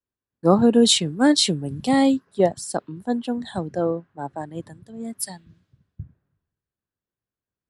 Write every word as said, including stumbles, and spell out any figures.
我去到荃灣荃榮街約十五分鐘後到，麻煩你等多一陣